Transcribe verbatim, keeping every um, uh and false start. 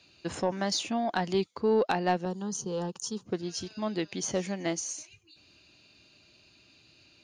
De formation à l'écho, Alavanos est actif politiquement depuis sa jeunesse.